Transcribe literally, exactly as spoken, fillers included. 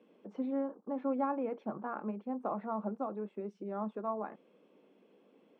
其实那时候压力也挺大，每天早上很早就学习，然后学到晚